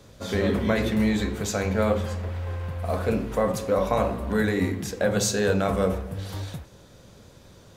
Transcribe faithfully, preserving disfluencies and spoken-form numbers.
Making music for Saint Cloud. I couldn't, I can't really ever see another